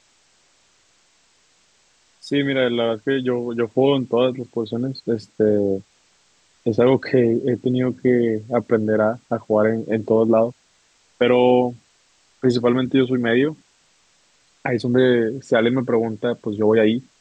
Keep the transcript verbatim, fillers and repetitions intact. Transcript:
Sí, mira, la verdad es que yo, yo juego en todas las posiciones. Este, es algo que he tenido que aprender a, a jugar en, en todos lados. Pero principalmente yo soy medio. Ahí es donde si alguien me pregunta, pues yo voy ahí.